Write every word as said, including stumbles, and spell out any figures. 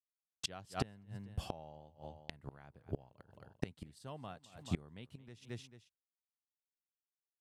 Justin, Paul, and Rabbit Waller. Thank you so much. You're making this. this